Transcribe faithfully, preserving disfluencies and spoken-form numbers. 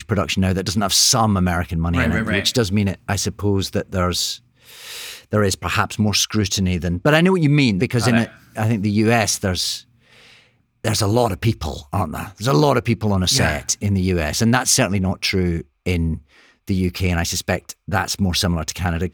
production now that doesn't have some American money right, in it, right, right. which does mean it, I suppose, that there's there is perhaps more scrutiny than. But I know what you mean, because Got in it. It, I think the U S there's there's a lot of people, aren't there? There's a lot of people on a set yeah. in the U S, and that's certainly not true in the U K, and I suspect that's more similar to Canada.